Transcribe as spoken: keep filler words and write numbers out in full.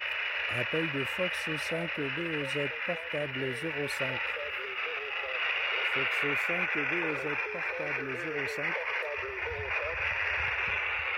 Appel de Fox cinq B O Z portable zéro cinq. Fox cinq B O Z portable zéro cinq.